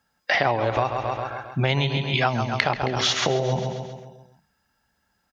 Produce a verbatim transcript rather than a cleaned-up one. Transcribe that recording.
However, many young couples form